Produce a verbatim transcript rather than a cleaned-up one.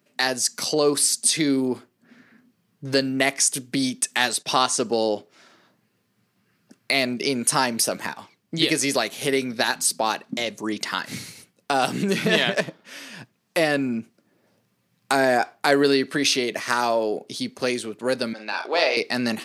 as close to the next beat as possible and in time somehow. Yeah. Because he's like hitting that spot every time. Um, yeah. And I I really appreciate how he plays with rhythm in that way. And then